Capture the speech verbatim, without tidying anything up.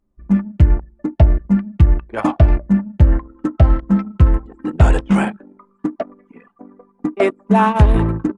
Yeah. Just another track. Yeah. It's like